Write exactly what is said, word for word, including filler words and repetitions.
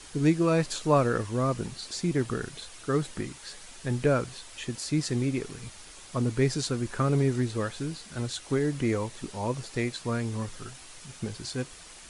The legalized slaughter of robins, cedar birds, grosbeaks, and doves should cease immediately, on the basis of economy of resources and a square deal to all the states lying northward of Mississippi.